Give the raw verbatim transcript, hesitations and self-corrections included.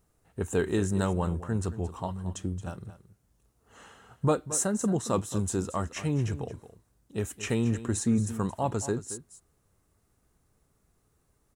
if there is no one principle common to them. But sensible substances are changeable. If change proceeds from opposites,